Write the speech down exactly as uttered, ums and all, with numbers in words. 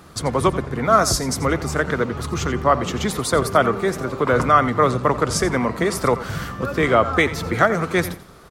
Smo pa zopet pri nas in smo letos rekli, da bi poskušali povabiti čisto vse ostale orkestre, tako da je z nami pravzaprav kar sedem orkestrov, od tega pet pihalnih orkestrov.